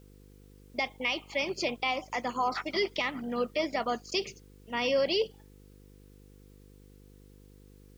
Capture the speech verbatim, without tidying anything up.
That night, French sentries at the hospital camp noticed about six Maori